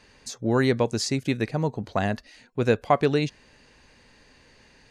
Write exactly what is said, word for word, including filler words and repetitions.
worry about the safety of the chemical plant with a population